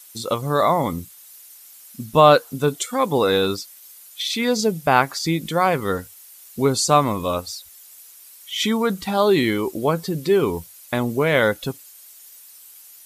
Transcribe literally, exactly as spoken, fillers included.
of her own. But the trouble is, she is a backseat driver with some of us. She would tell you what to do and where to